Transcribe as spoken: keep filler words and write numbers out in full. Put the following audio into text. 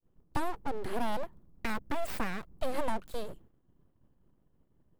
तो उद्धरेल आपैसा इहलोकी.